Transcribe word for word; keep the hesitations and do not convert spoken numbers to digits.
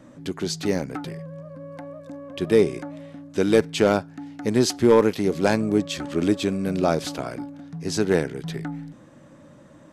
to Christianity. Today, the Lepcha, in his purity of language, religion and lifestyle, is a rarity.